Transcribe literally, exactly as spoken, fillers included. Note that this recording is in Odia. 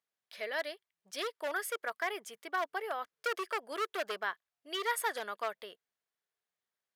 ଖେଳରେ ଯେ କୌଣସି ପ୍ରକାରେ ଜିତିବା ଉପରେ ଅତ୍ୟଧିକ ଗୁରୁତ୍ୱ ଦେବା ନିରାଶାଜନକ ଅଟେ।